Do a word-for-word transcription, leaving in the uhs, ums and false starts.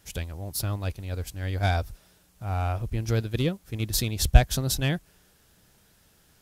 interesting. It won't sound like any other snare you have. I uh, hope you enjoyed the video. If you need to see any specs on the snare,